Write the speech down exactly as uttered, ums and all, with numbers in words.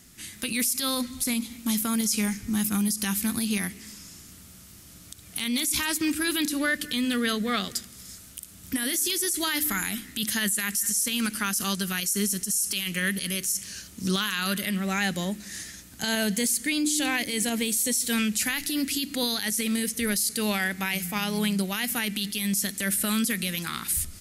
But you're still saying, my phone is here, my phone is definitely here. And this has been proven to work in the real world. Now this uses Wi-Fi because that's the same across all devices. It's a standard and it's loud and reliable. Uh, this screenshot is of a system tracking people as they move through a store by following the Wi-Fi beacons that their phones are giving off.